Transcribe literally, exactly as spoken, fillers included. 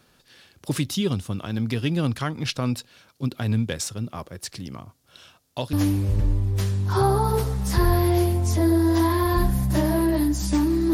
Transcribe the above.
profitieren von einem geringeren Krankenstand und einem besseren Arbeitsklima. Auch